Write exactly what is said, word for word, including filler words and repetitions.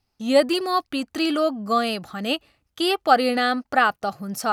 यदि म पितृलोक गएँ भने के परिणाम प्राप्त हुन्छ